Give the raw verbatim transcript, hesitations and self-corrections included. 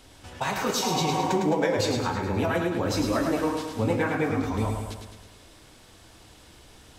我还特庆幸中国没有信用卡这个东西，要不然以我的性格，而且那时候我那边还没有什么朋友。